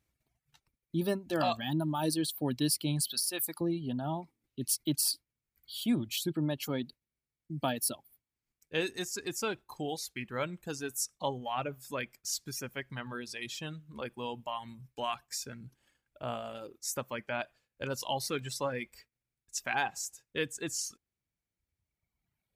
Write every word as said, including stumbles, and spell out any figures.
Even there are oh. randomizers for this game specifically, you know? It's it's huge, Super Metroid by itself. It, it's it's a cool speedrun because it's a lot of like specific memorization, like little bomb blocks and uh, stuff like that. And it's also just like, it's fast. It's it's